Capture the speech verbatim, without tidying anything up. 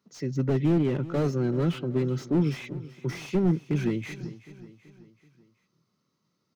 за доверие, оказанное нашим военнослужащим, мужчинам и женщинам.